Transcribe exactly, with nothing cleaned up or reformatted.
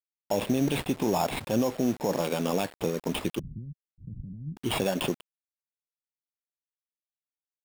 Els membres titulars que no concórreguen a l'acte de constitució i seran substituïts